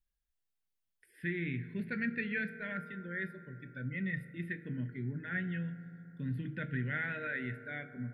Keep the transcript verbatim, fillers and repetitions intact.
Sí, justamente yo estaba haciendo eso porque también es- hice como que un año consulta privada y estaba como